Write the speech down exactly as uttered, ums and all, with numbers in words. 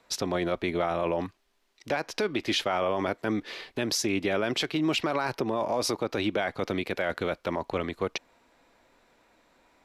Ezt a mai napig vállalom. De hát többit is vállalom, hát nem, nem szégyellem, csak így most már látom azokat a hibákat, amiket elkövettem akkor, amikor